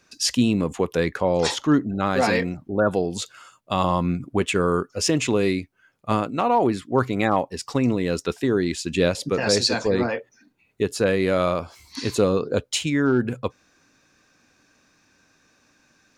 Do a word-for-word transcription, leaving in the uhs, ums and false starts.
scheme of what they call scrutinizing right. levels, um, which are essentially uh, not always working out as cleanly as the theory suggests, but That's basically exactly right. it's a uh, it's a, a tiered